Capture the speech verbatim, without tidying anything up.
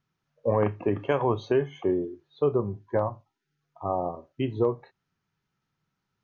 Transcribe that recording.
ont été carrossés chez Sodomka à Vysoké.